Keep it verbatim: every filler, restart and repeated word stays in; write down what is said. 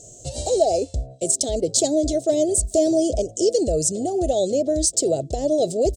Olé! It's time to challenge your friends, family, and even those know-it-all neighbors to a battle of wits